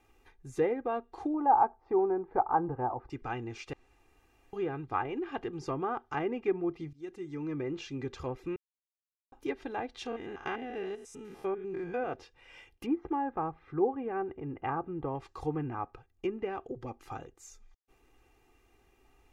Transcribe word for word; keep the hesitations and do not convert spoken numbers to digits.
selber coole Aktionen für andere auf die Beine stellen. Florian Wein hat im Sommer einige motivierte junge Menschen getroffen. Habt ihr vielleicht schon in einer der letzten Folgen gehört? Diesmal war Florian in Erbendorf-Krummenab in der Oberpfalz.